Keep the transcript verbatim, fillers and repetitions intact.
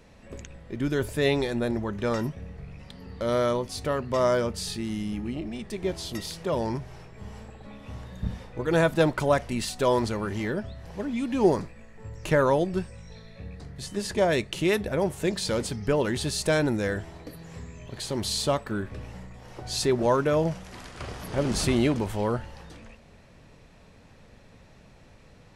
They do their thing, and then we're done. Uh, let's start by, let's see, we need to get some stone. We're gonna have them collect these stones over here. What are you doing, Carrold? Is this guy a kid? I don't think so. It's a builder. He's just standing there like some sucker. Sewardo? I haven't seen you before.